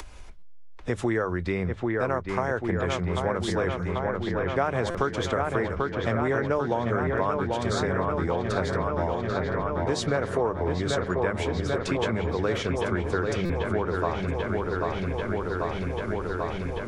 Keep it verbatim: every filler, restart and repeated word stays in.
If we are redeemed, if we are then our redeemed, prior condition was one of slavery. God has purchased our freedom, and we are no longer in bondage to sin under the Old Testament law. This metaphorical use of redemption is the teaching of Galatians three thirteen, four to five.